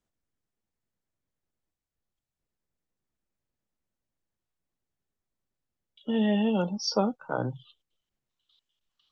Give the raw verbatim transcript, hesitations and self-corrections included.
É, olha só, cara.